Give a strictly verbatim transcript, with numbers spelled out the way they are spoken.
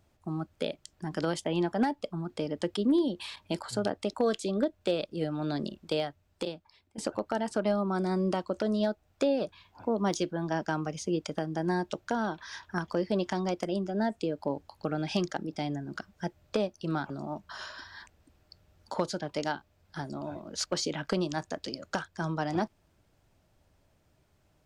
思って、なんかどうしたらいいのかなって思っている時に、え子育てコーチングっていうものに出会って、でそこからそれを学んだことによって、こう、まあ、自分が頑張りすぎてたんだなとか、あこういうふうに考えたらいいんだなっていう、こう、心の変化みたいなのがあって、今、あの、子育てが、あの、少し楽になったというか、頑張らなく